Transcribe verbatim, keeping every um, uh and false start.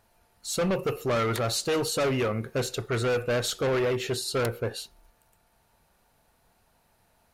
Some of the flows are still so young as to preserve their scoriaceous surface.